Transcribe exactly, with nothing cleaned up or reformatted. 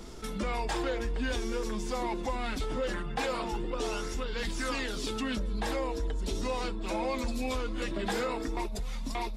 No better yet, let us all buy and pray together. They say it's streets and numbers, and God's the only one that can help.